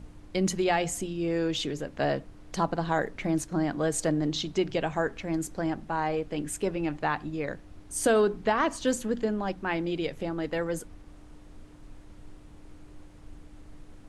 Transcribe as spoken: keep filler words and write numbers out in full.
into the I C U. She was at the top of the heart transplant list, and then she did get a heart transplant by Thanksgiving of that year. So that's just within like my immediate family. There was